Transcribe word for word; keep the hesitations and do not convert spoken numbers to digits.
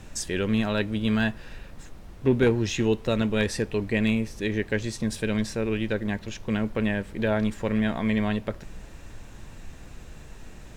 svědomí, ale jak vidíme v průběhu života, nebo jestli je to geny, že každý s tím svědomím se rodí tak nějak trošku neúplně v ideální formě a minimálně pak